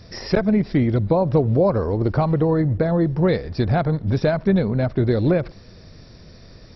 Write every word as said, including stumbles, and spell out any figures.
seventy feet above the water over the Commodore Barry Bridge. It happened this afternoon after their lift